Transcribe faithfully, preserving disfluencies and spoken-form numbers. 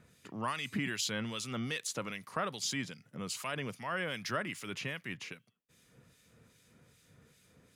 Ronnie Peterson was in the midst of an incredible season and was fighting with Mario Andretti for the championship.